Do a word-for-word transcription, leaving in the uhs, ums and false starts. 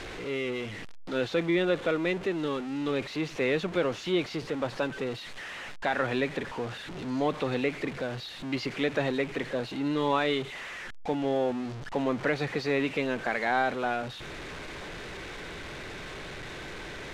eh, donde estoy viviendo actualmente no, no existe eso, pero sí existen bastantes carros eléctricos, motos eléctricas, bicicletas eléctricas, y no hay como, como empresas que se dediquen a cargarlas.